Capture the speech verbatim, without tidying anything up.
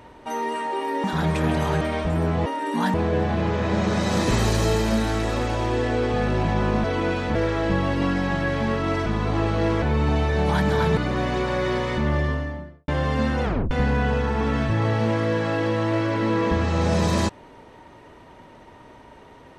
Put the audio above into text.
Hundred on one.